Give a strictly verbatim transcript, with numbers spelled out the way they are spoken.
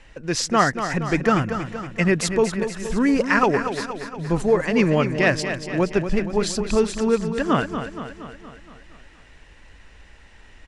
The snark had begun and had spoken three hours before anyone guessed what the pig was supposed to have done.